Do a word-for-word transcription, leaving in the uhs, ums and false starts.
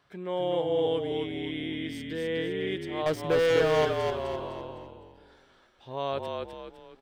Nobis Deitas Beata, Pat